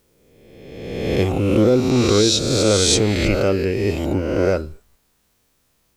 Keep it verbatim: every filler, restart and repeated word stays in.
Cultural punto es la versión digital de El Cultural.